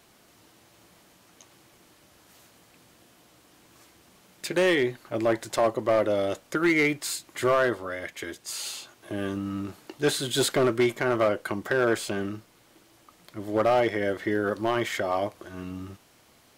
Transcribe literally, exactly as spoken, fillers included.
Today I'd like to talk about uh, three eighths drive ratchets, and this is just going to be kind of a comparison of what I have here at my shop and